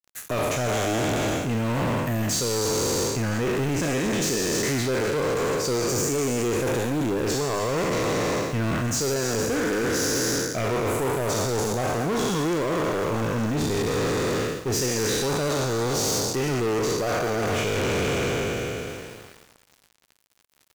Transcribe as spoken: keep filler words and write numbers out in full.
of travel, you know, and so, you know, he's not even interested, he's read the book, so it's alienated effect of media as well, you know, and so then the third verse, uh, about the four thousand holes in the black hole, which is a real article in, in the newspaper, is saying there's four thousand holes in the roads of Blackburn, Lancashire.